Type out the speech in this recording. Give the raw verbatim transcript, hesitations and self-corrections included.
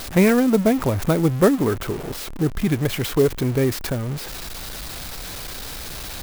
Hanging around the bank last night with burglar tools, repeated Mister Swift in dazed tones.